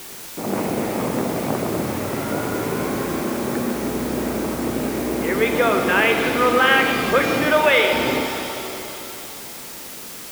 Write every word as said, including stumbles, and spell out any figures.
Here we go, nice and relaxed, pushing it away.